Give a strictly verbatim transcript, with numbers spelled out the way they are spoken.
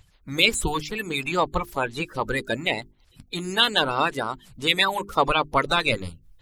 में social media उप्पर फर्जी खबरें कन्नै इन्ना नराज आं जे में हून खबरां पढ़दा गै नेईं।